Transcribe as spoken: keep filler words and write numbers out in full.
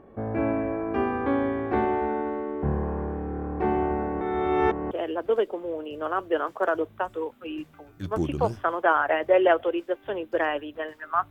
Laddove i comuni non abbiano ancora adottato il P U D, ma si possano dare delle autorizzazioni brevi nel